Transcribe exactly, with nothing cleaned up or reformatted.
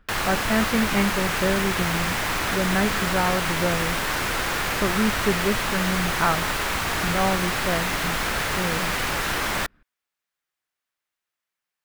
Our panting ankles barely gained, the night devoured the road, but we stood whispering in the house, and all we said was still.